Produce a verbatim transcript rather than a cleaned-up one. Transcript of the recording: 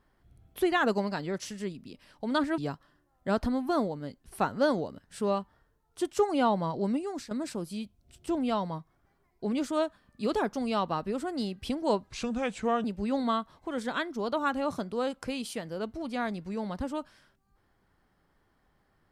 最大的给我们感觉是嗤之以鼻。我们当时一样，然后他们问我们，反问我们说这重要吗？我们用什么手机重要吗？我们就说有点重要吧，比如说你苹果生态圈你不用吗？或者是安卓的话它有很多可以选择的部件你不用吗？他说